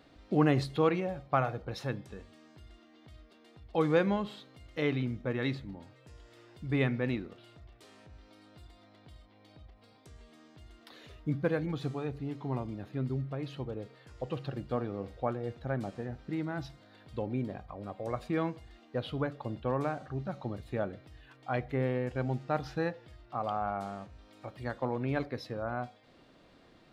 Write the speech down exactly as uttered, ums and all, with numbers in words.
Una historia para de presente. Hoy vemos el imperialismo. Bienvenidos. Imperialismo se puede definir como la dominación de un país sobre otros territorios, de los cuales extrae materias primas, domina a una población y a su vez controla rutas comerciales. Hay que remontarse a la práctica colonial que se da